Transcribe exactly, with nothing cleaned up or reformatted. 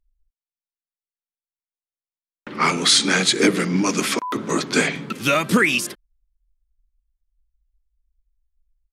I will snatch every motherfucker birthday. The Priest.